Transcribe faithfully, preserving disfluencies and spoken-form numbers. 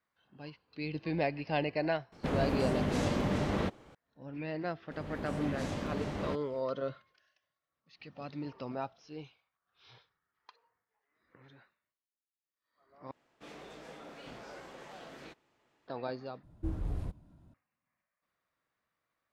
भाई पेड़ पे मैगी खाने का ना स्वाद ही अलग है भाई। और मैं ना फटाफट अब मैगी खा लेता हूँ और उसके बाद मिलता हूँ मैं आपसे। और गाइस आप